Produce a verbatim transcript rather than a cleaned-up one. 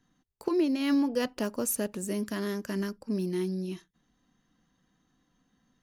Kumi n'emu gattako ssatu zenkanankana kkumi na nnya.